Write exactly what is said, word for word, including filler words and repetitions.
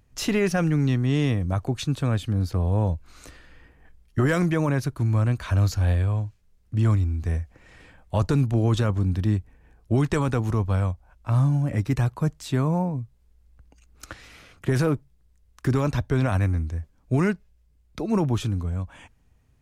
칠일삼육 님이 막곡 신청하시면서 요양병원에서 근무하는 간호사예요. 미혼인데 어떤 보호자분들이 올 때마다 물어봐요. 아우, 애기 다 컸죠? 그래서 그동안 답변을 안 했는데 오늘 또 물어보시는 거예요.